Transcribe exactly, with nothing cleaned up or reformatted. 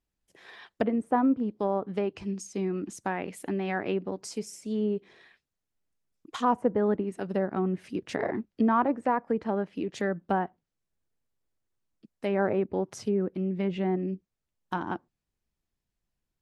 But in some people, they consume spice and they are able to see possibilities of their own future. Not exactly tell the future, but they are able to envision uh,